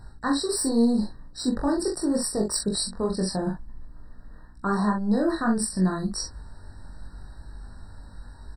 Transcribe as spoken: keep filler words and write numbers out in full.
As you see, she pointed to the sticks which supported her. I have no hands tonight.